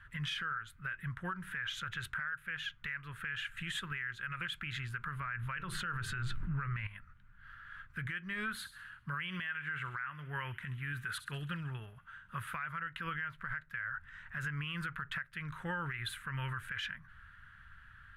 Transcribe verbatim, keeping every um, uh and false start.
ensures that important fish such as parrotfish, damselfish, fusiliers, and other species that provide vital services remain. The good news, marine managers around the world can use this golden rule of five hundred kilograms per hectare as a means of protecting coral reefs from overfishing.